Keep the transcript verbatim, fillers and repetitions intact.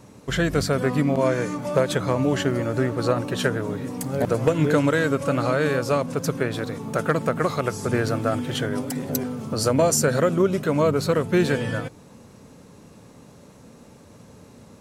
شي ته سادګي موایي دا چې خاموش وي نو دوی په ځان کې چغې وهي د بند کمرې د تنهایۍ عذاب ته څه پیژني تکړه تکړه خلک په دې زندان کې چغې وهي زما سحره لولي که ما د سره پیژني نه